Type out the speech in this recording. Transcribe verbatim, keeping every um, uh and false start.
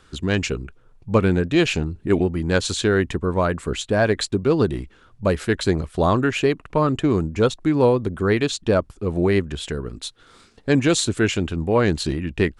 as mentioned. But in addition, it will be necessary to provide for static stability by fixing a flounder-shaped pontoon just below the greatest depth of wave disturbance, and just sufficient in buoyancy to take